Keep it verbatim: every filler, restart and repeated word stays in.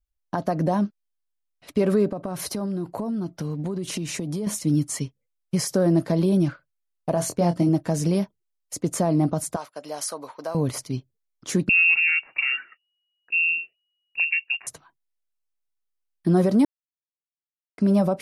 А тогда, впервые попав в темную комнату, будучи еще девственницей и стоя на коленях, распятой на козле, специальная подставка для особых удовольствий, чуть не... Но вернем меня вообще